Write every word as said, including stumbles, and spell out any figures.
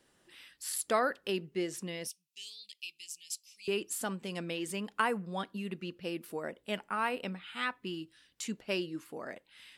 Start a business, build a business, create something amazing. I want you to be paid for it, and I am happy to pay you for it.